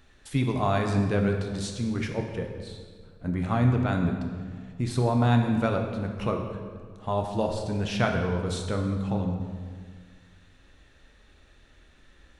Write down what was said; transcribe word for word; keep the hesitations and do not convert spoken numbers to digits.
Feeble eyes endeavored to distinguish objects, and behind the bandit he saw a man enveloped in a cloak, half lost in the shadow of a stone column.